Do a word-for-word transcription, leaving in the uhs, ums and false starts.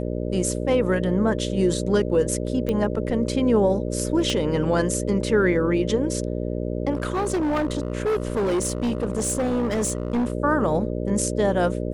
these favorite and much-used liquids keeping up a continual swishing in one's interior regions, and causing one to truthfully speak of the same as infernal instead of